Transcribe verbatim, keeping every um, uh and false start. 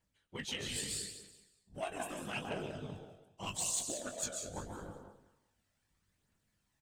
which is, what is the level of sport?